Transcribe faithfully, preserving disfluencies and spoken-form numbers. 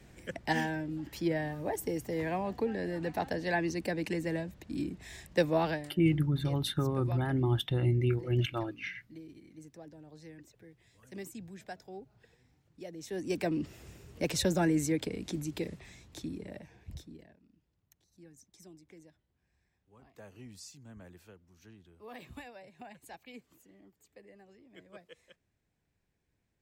euh, puis, euh, ouais, c'était, c'était vraiment cool de, de partager la musique avec les élèves, puis de voir... Euh, Kid was also a grandmaster in the Orange Lodge. Les, les étoiles dans leurs yeux un petit peu. C'est même s'ils ne bougent pas trop, il y a des choses... Il y a comme... Il y a quelque chose dans les yeux que, qui dit que... Qui, euh, qui, euh, qui, qu'ils ont du plaisir. Ouais, ouais. T'as réussi même à les faire bouger. Là. Ouais, ouais, ouais, ouais. Ça a pris un petit peu d'énergie, mais ouais.